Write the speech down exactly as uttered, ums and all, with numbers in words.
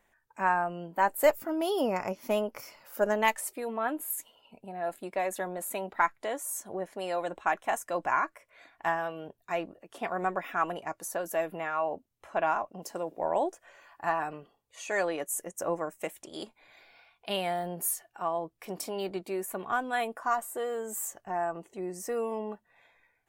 Um, that's it for me. I think for the next few months, you know, if you guys are missing practice with me over the podcast, go back. Um, I can't remember how many episodes I've now put out into the world. Um, surely it's, it's over fifty. And I'll continue to do some online classes, um, through Zoom.